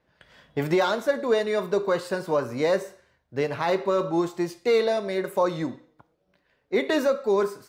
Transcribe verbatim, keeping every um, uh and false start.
If the answer to any of the questions was yes, then HyperBoost is tailor-made for you. It is a course